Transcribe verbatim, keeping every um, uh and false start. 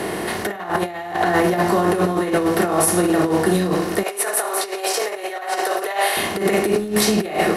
právě jako domovinu pro svoji novou knihu. Teď jsem samozřejmě ještě nevěděla, že to bude detektivní příběh.